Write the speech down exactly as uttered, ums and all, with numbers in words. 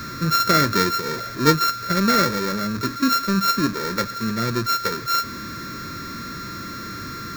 Scargator lives primarily along the eastern seaboard of the United States.